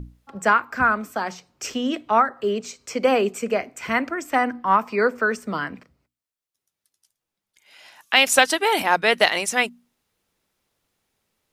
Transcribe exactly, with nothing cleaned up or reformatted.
dot com slash T R H today to get ten percent off your first month. I have such a bad habit that anytime I